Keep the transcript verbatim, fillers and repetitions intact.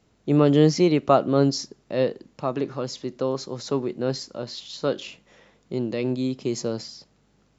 Emergency departments at public hospitals also witnessed a surge in dengue cases